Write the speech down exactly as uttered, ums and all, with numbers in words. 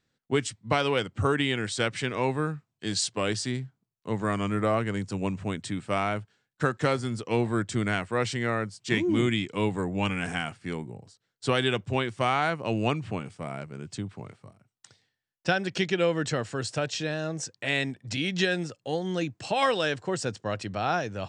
Which, by the way, the Purdy interception over is spicy over on Underdog. I think it's a one point two five. Kirk Cousins over two and a half rushing yards. Jake Ooh. Moody over one and a half field goals. So I did a point five, a one point five, and a two point five. Time to kick it over to our first touchdowns and D-Gen's only parlay. Of course, that's brought to you by the